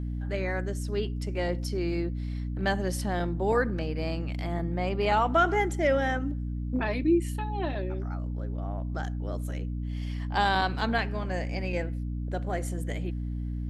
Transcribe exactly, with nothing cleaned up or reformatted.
there this week to go to the Methodist Home board meeting, and maybe I'll bump into him. Maybe so. I probably won't, but we'll see. Um, I'm not going to any of the places that he